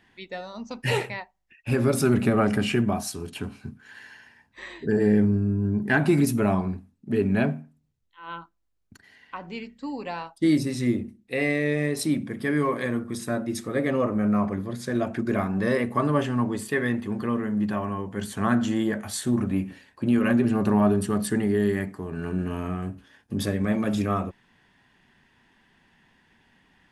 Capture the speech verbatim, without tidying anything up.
Vita, non so perché. E forse perché aveva il cachet basso, perciò. Ehm, E anche Chris Brown venne. Ah, addirittura. Sì, sì, sì. Eh, sì, perché avevo, ero in questa discoteca enorme a Napoli, forse è la più grande, e quando facevano questi eventi comunque loro invitavano personaggi assurdi, quindi io veramente mi sono trovato in situazioni che, ecco, non, non mi sarei mai immaginato.